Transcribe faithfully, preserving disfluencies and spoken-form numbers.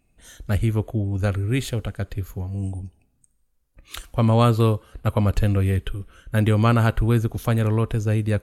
na hivyo kudhalilisha utakatifu wa Mungu kwa mawazo na kwa matendo yetu. Na ndio maana hatuwezi kufanya lolote zaidi ya